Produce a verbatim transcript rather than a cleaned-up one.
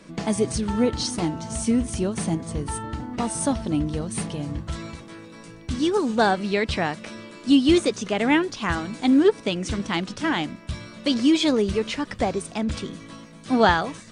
as its rich scent soothes your senses while softening your skin. You love your truck. You use it to get around town and move things from time to time. But usually your truck bed is empty. Well,